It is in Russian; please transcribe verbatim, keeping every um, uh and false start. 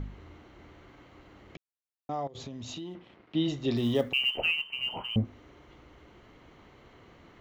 Наус эм си пиздили, я